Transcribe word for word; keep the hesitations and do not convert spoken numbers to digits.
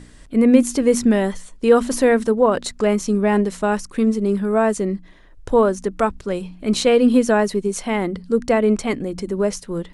In the midst of this mirth, the officer of the watch, glancing round the fast crimsoning horizon, paused abruptly, and shading his eyes with his hand, looked out intently to the westward.